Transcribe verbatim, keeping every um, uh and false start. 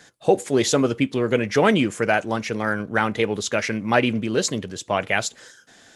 hopefully some of the people who are going to join you for that Lunch and Learn roundtable discussion might even be listening to this podcast.